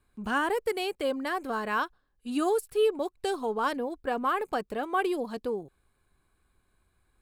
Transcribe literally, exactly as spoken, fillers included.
ભારતને તેમના દ્વારા યૉઝથી મુક્ત હોવાનું પ્રમાણપત્ર મળ્યું હતું.